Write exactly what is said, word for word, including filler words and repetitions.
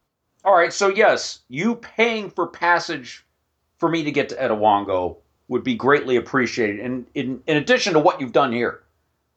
All right, so yes, you paying for passage for me to get to Etowongo would be greatly appreciated, in, in, in addition to what you've done here.